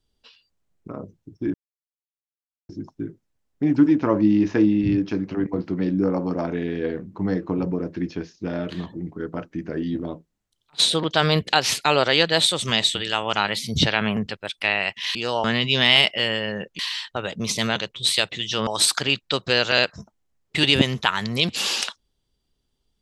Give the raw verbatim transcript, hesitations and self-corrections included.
No, sì, sì, sì. Quindi tu ti trovi, sei, cioè, ti trovi molto meglio a lavorare come collaboratrice esterna, comunque partita I V A. Assolutamente. Ass- Allora, io adesso ho smesso di lavorare sinceramente perché io, bene di me, eh, vabbè, mi sembra che tu sia più giovane, ho scritto per più di vent'anni